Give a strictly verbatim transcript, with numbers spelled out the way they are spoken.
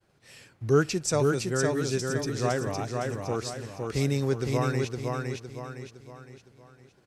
Birch itself Birch is very itself resistant, resistant to dry rot. Dry rot. Of course, painting with the varnish, the varnish, the varnish, the varnish, the varnish.